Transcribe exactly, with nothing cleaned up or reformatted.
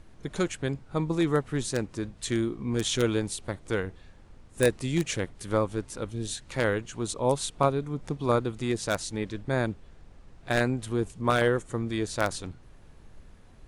The coachman humbly represented to Monsieur l'Inspecteur that the Utrecht velvet of his carriage was all spotted with the blood of the assassinated man, and with mire from the assassin.